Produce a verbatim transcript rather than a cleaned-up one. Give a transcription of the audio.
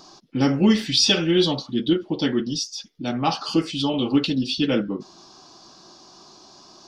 La brouille fut sérieuse entre les deux protagonistes, la marque refusant de requalifier l'album.